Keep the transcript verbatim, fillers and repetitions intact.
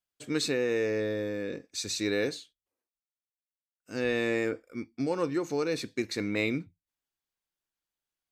πούμε σε, σε σειρές ε, μόνο δύο φορές υπήρξε main